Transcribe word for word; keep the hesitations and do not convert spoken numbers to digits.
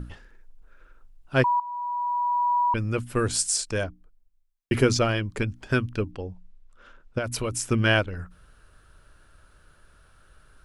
I in the first step, because I am contemptible. That's what's the matter.